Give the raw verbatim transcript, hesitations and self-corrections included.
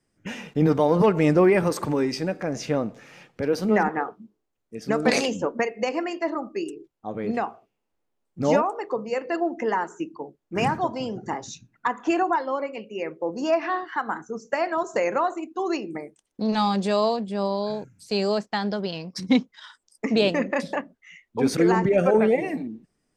Y nos vamos volviendo viejos, como dice una canción. Pero eso no es, No, no, eso no no, es bueno. permiso, per- déjeme interrumpir. A ver, No, ¿no? yo me convierto en un clásico, me hago vintage, adquiero valor en el tiempo, vieja jamás. Usted no sé, Rosy, tú dime. No, yo, yo sigo estando bien. Bien. Yo Un soy un clásico viejo también. bien.